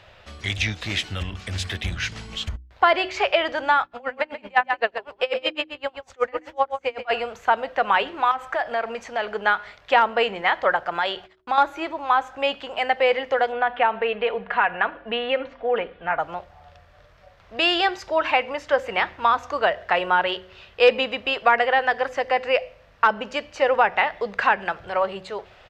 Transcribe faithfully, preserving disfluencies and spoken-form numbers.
educational institutions. പരീക്ഷ എഴുതുന്ന മുഴുവൻ വിദ്യാർത്ഥികൾക്കും എ ബി വി പിയും സ്റ്റുഡൻസ് ഫോർ സേവയും സംയുക്തമായി മാസ്ക് നിർമ്മിച്ചു നൽകുന്ന ക്യാമ്പയിനിന് തുടക്കമായി. മാസീവ് മാസ്ക് മേക്കിംഗ് എന്ന പേരിൽ തുടങ്ങുന്ന ക്യാമ്പയിന്റെ ഉദ്ഘാടനം ബി എം സ്കൂളിൽ നടന്നു. ബി എം സ്കൂൾ ഹെഡ് മിസ്ട്രസിന് മാസ്കുകൾ കൈമാറി. A B V P Vadakara Nagar secretary Abhijith Cheruvattu ഉദ്ഘാടനം നിർവഹിച്ചു.